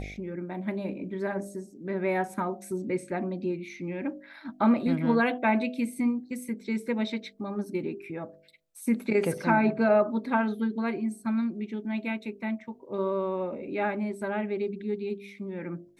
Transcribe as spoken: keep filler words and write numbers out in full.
düşünüyorum ben. Hani düzensiz veya sağlıksız beslenme diye düşünüyorum. Ama Hı ilk hı. olarak bence kesinlikle stresle başa çıkmamız gerekiyor. Stres, Kesinlikle. kaygı, bu tarz duygular insanın vücuduna gerçekten çok e, yani zarar verebiliyor diye düşünüyorum.